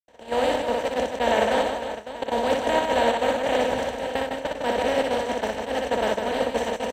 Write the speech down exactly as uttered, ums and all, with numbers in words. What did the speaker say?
y hoy José Escalada, como muestra la labor periodística en materia de conservación de la